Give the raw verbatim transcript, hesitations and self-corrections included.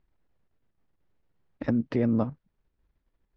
Entiendo.